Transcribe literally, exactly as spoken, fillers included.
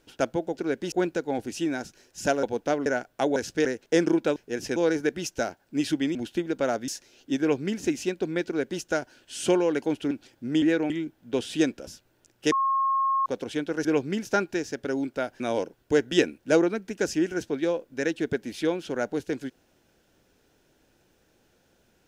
Tampoco de pista cuenta con oficinas, sala potable, agua de espere, enrutadores, encendedores de pista, ni suministro de combustible para bis, y de los mil seiscientos metros de pista solo le construyeron mil doscientos. ¿Qué cuatrocientos de los mil instantes? Se pregunta el senador. Pues bien, la Aeronáutica Civil respondió derecho de petición sobre la puesta en funcionamiento